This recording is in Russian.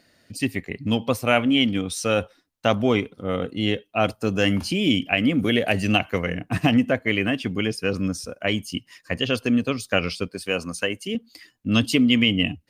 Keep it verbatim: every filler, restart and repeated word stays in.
спецификой, но по сравнению с тобой э, и ортодонтией они были одинаковые. Они так или иначе были связаны с ай ти. Хотя сейчас ты мне тоже скажешь, что ты связана с ай ти, но тем не менее,